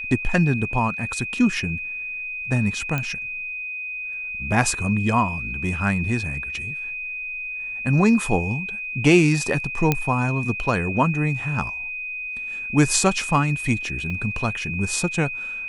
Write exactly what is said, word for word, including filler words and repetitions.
dependent upon execution than expression. Bascom yawned behind his handkerchief, and Wingfold gazed at the profile of the player, wondering how, with such fine features and complexion, with such a